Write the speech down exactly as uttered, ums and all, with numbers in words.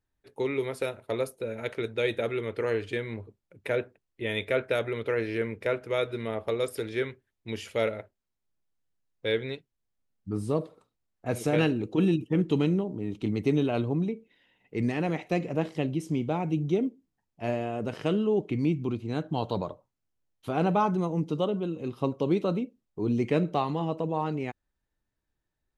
كله مثلا خلصت اكل الدايت قبل ما تروح الجيم، كلت يعني كلت قبل ما تروح الجيم، كلت بعد ما خلصت الجيم، مش فارقة. فاهمني؟ بالظبط. بس انا وكان. اللي كل اللي فهمته منه من الكلمتين اللي قالهم لي ان انا محتاج ادخل جسمي بعد الجيم، آه، ادخل له كميه بروتينات معتبره. فانا بعد ما قمت ضارب ال- الخلطبيطه دي واللي كان طعمها طبعا